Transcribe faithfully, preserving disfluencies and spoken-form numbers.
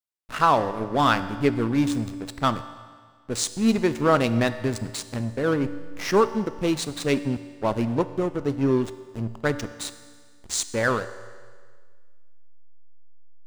power or wine to give the reasons of his coming. The speed of his running meant business, and Barry shortened the pace of Satan while he looked over the hills incredulous, despairing.